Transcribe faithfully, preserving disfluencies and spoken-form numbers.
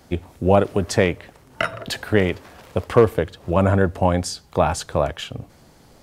what it would take to create the perfect one hundred points glass collection.